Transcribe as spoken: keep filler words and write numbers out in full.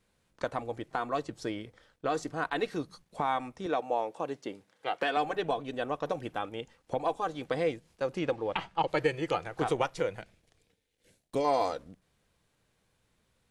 กระทำความผิดตามร้อยสิบสี่ร้อยสิบห้าอันนี้คือความที่เรามองข้อเท็จจริงแต่เราไม่ได้บอกยืนยันว่าก็ต้องผิดตามนี้ผมเอาข้อเท็จจริงไปให้เจ้าที่ตำรวจเอาประเด็นนี้ก่อนนะคุณสุวัสดิ์เชิญฮะก็